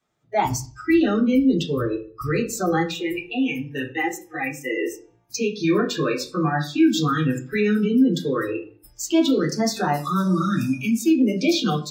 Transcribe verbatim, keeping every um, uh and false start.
Best pre-owned inventory, great selection, and the best prices. Take your choice from our huge line of pre-owned inventory. Schedule a test drive online and save an additional